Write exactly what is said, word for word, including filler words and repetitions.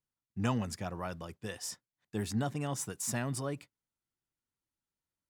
No one's got a ride like this. There's nothing else that sounds like